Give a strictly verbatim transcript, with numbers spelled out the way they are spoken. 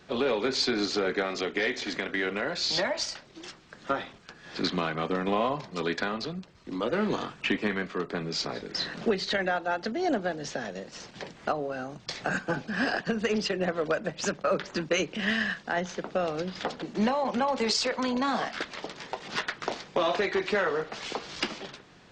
Lil, this is uh, Gonzo Gates. He's going to be your nurse. Nurse? Hi. This is my mother-in-law, Lily Townsend. Your mother-in-law? She came in for appendicitis. Which turned out not to be an appendicitis. Oh, well. Things are never what they're supposed to be, I suppose. No, no, they're certainly not. Well, I'll take good care of her.